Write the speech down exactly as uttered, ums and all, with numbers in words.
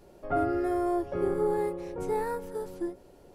I know you went down for food.